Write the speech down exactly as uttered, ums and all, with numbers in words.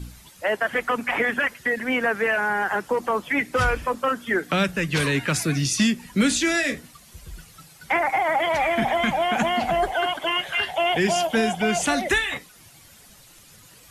Eh, t'as fait comme Cahuzac, c'est lui, il avait un, un compte en Suisse, toi, un contentieux. Ah, ta gueule, allez, casse-toi d'ici. Monsieur espèce de saleté.